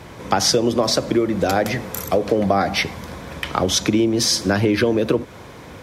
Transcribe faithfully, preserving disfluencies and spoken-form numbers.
Passamos nossa prioridade ao combate aos crimes na região metropolitana.